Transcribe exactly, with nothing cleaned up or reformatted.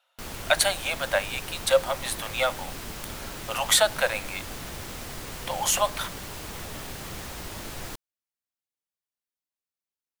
اچھا یہ بتائیے کہ جب ہم اس دنیا کو رخصت کریں گے تو اس وقت